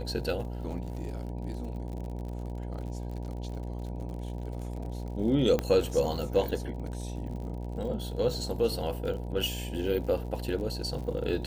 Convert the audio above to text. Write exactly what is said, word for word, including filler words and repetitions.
et cetera. Dans l'idéal, une maison, mais bon, il faut être plus réaliste, peut-être un petit appartement dans le sud de la France. Oui, après, tu peux avoir un appart avec plus. Maxime. Ouais, c'est, ouais, c'est sympa, Saint-Raphaël. Moi, je suis déjà par- parti là-bas, c'est sympa. Et